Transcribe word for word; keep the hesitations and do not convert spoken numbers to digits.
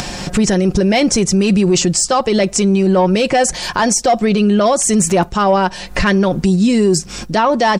and implement it. Maybe we should stop electing new lawmakers and stop reading laws since their power cannot be used. Dauda